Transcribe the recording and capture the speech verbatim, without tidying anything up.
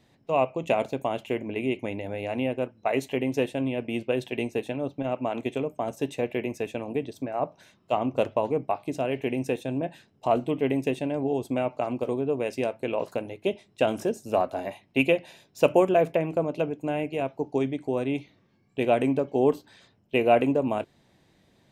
तो आपको चार से पाँच ट्रेड मिलेगी एक महीने में। यानी अगर बाईस ट्रेडिंग सेशन या बीस बाईस ट्रेडिंग सेशन है, उसमें आप मान के चलो पाँच से छः ट्रेडिंग सेशन होंगे जिसमें आप काम कर पाओगे। बाकी सारे ट्रेडिंग सेशन में फालतू ट्रेडिंग सेशन है, वो उसमें आप काम करोगे तो वैसे ही आपके लॉस करने के चांसेस ज़्यादा हैं। ठीक है, सपोर्ट लाइफ टाइम का मतलब इतना है कि आपको कोई भी query regarding the course, regarding the market